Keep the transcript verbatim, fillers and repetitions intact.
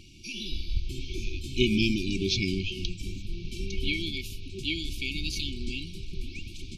Good movement on this hammer. You were, you were a fan of the song Run?